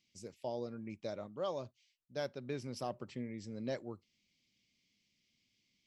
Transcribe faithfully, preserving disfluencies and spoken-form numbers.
that fall underneath that umbrella, that the business opportunities and the network